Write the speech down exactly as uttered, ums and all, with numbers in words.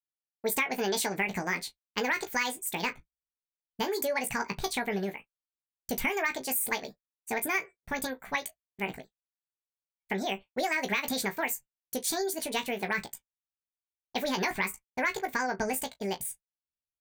We start with an initial vertical launch, and the rocket flies straight up. Then we do what is called a pitch-over maneuver, to turn the rocket just slightly, so it's not pointing quite vertically. From here, we allow the gravitational force to change the trajectory of the rocket. If we had no thrust, the rocket would follow a ballistic ellipse.